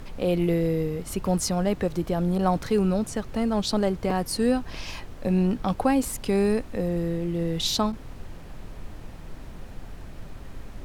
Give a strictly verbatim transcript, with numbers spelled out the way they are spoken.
Elle, euh, ces conditions-là peuvent déterminer l'entrée ou non de certains dans le champ de la littérature. Euh, en quoi est-ce que euh, le champ